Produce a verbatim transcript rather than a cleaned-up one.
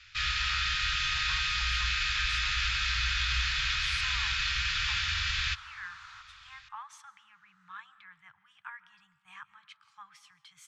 Also be a reminder that we are getting that much closer to